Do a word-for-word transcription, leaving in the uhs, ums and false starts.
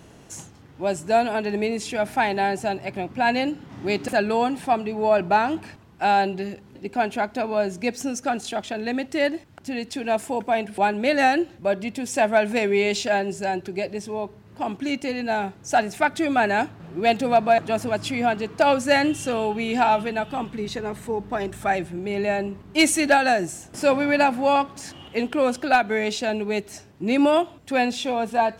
was done under the Ministry of Finance and Economic Planning with a loan from the World Bank, and the contractor was Gibson's Construction Limited to the tune of four point one million dollars, but due to several variations and to get this work completed in a satisfactory manner, we went over by just over three hundred thousand dollars, so we have in a completion of four point five million E C dollars. So we will have worked in close collaboration with N I M O to ensure that